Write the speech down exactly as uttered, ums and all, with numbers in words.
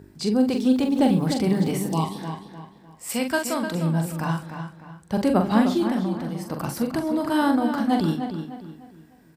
自分で聞いてみたりもしてるんですが、生活音といいますか、例えばファンヒーターの音ですとか、そういったものがあのかなり